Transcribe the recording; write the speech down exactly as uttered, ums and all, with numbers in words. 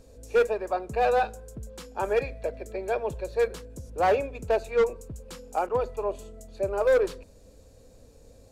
jefe de bancada, amerita que tengamos que hacer la invitación a nuestros senadores